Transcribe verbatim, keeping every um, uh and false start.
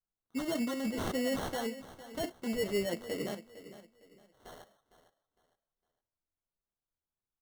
Bir de bunu düşünürsen hep bizi dinletir.